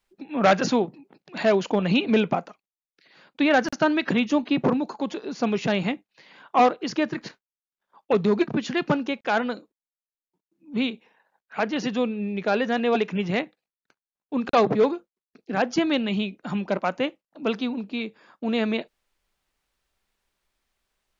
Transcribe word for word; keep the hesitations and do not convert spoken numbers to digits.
राजस्व है उसको नहीं मिल पाता। तो ये राजस्थान में खनिजों की प्रमुख कुछ समस्याएं हैं और इसके अतिरिक्त औद्योगिक पिछड़ेपन के कारण भी राज्य से जो निकाले जाने वाले खनिज है उनका उपयोग राज्य में नहीं हम कर पाते, बल्कि उनकी उन्हें हमें